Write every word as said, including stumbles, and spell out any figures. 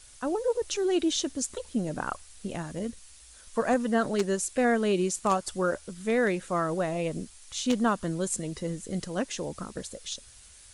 I wonder what your ladyship is thinking about," he added, for evidently the spare lady's thoughts were very far away, and she had not been listening to his intellectual conversation.